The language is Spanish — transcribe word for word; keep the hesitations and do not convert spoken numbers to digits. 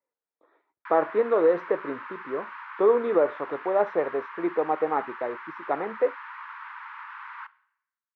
Partiendo de este principio, todo universo que pueda ser descrito matemática y físicamente